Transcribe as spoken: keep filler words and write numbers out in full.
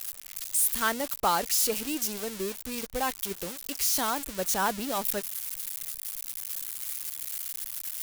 ਸਥਾਨਕ ਪਾਰਕ ਸ਼ਹਿਰੀ ਜੀਵਨ ਦੇ ਭੀੜ ਭੜੱਕੇ ਤੋਂ ਇੱਕ ਸ਼ਾਂਤ ਬਚਾਅ ਦੀ ਔਫ਼ਰ